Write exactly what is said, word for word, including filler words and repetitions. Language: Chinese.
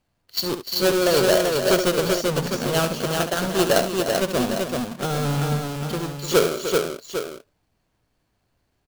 之之类的这些东西，我们可能要去到当地的这种嗯，就是酒酒酒。